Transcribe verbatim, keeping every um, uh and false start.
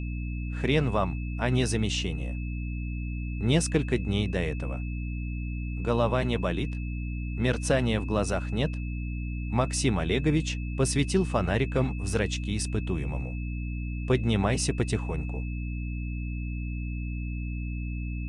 Хрен вам, а не замещение. Несколько дней до этого. Голова не болит? Мерцания в глазах нет? Максим Олегович посветил фонариком в зрачки испытуемому. Поднимайся потихоньку.